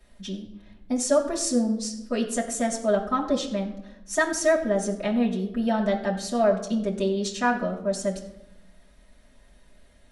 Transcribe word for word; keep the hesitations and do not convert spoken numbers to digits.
and so presumes for its successful accomplishment some surplus of energy beyond that absorbed in the daily struggle for subsistence.